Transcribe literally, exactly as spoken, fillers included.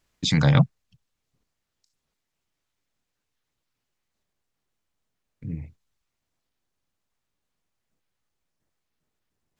으신가요? 네.